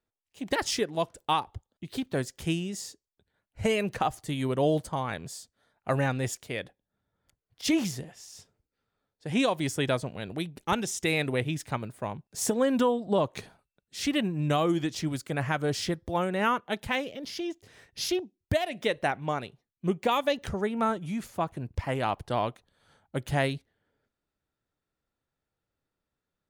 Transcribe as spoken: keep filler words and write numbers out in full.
Keep that shit locked up. You keep those keys handcuffed to you at all times around this kid. Jesus. So he obviously doesn't win. We understand where he's coming from. Cylindel, look, she didn't know that she was going to have her shit blown out, okay? And she, she better get that money. Mugabe Karima, you fucking pay up, dog, okay?